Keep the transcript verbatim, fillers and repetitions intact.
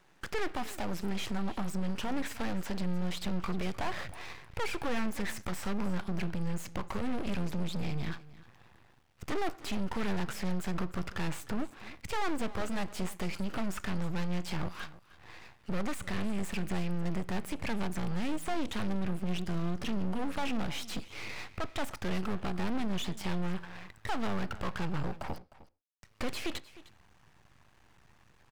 który powstał z myślą o zmęczonych swoją codziennością kobietach, poszukujących sposobu na odrobinę spokoju i rozluźnienia. W tym odcinku relaksującego podcastu chciałam zapoznać Cię z techniką skanowania ciała. Body scan jest rodzajem medytacji prowadzonej, zaliczanym również do treningu uważności, podczas którego badamy nasze ciała kawałek po kawałku. To ćwiczenie